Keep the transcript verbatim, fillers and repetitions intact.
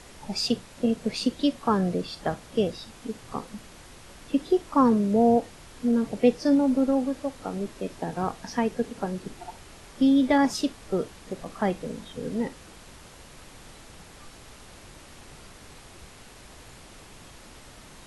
し、えっと、指揮官でしたっけ？指揮官。指揮官も、なんか別のブログとか見てたら、サイトとか見てたら、リーダーシップとか書いてますよね。